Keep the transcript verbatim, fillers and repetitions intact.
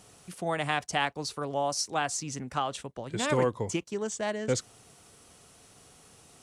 Four and a half tackles for loss last season in college football. You Historical. know how ridiculous that is? That's